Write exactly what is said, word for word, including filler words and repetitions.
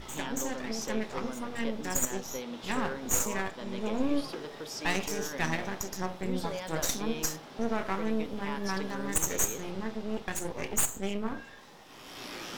Ja, es hat eigentlich damit angefangen, dass ich ja, sehr jung eigentlich geheiratet habe, bin nach Deutschland übergegangen mit meinem Mann damals, der ist Bremer gewesen, also er ist Bremer.